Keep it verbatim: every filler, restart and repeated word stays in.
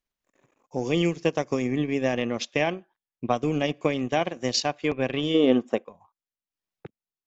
Hogei urtetako ibilbidearen ostean, badu nahikoa indar desafio berriei heltzeko.